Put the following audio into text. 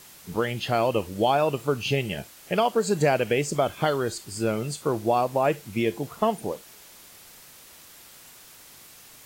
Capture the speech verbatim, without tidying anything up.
brainchild of Wild Virginia, and offers a database about high-risk zones for wildlife vehicle conflict.